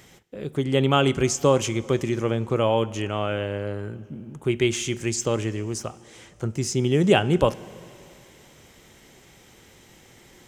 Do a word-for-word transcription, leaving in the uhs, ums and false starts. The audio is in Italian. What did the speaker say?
quegli animali preistorici che poi ti ritrovi ancora oggi, no? eh, quei pesci preistorici di questo tantissimi milioni di anni, poi